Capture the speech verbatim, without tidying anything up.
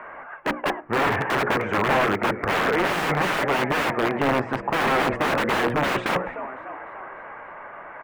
This is a really good part. Exactly, exactly. Jesus is cool. He's not going to